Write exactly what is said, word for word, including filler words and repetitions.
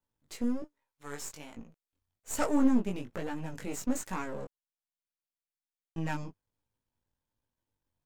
two, verse ten. Sa unang dinig pa lang ng Christmas Carol, ng